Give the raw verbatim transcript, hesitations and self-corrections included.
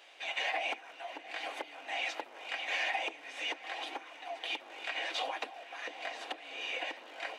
So I don't mind.